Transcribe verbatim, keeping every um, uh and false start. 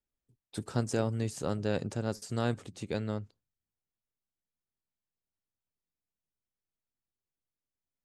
Du kannst ja auch nichts an der internationalen Politik ändern.